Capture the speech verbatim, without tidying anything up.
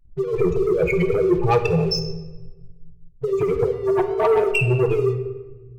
Welcome to the Retro Detective Podcast.